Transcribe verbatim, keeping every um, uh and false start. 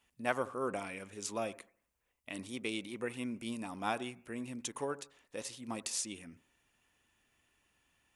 Never heard I of his like. And he bade Ibrahim bin al-Mahdi bring him to court, that he might see him.